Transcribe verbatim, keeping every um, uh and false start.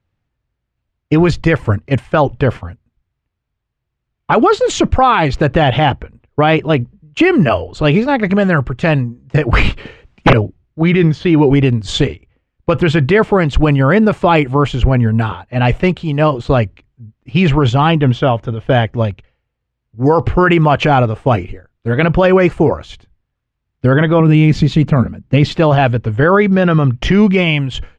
It was different. It felt different. I wasn't surprised that that happened, right? Like, Jim knows. Like, he's not going to come in there and pretend that we, you know, we didn't see what we didn't see. But there's a difference when you're in the fight versus when you're not. And I think he knows, like, he's resigned himself to the fact, like, we're pretty much out of the fight here. They're going to play Wake Forest. They're going to go to the A C C tournament. They still have, at the very minimum, two games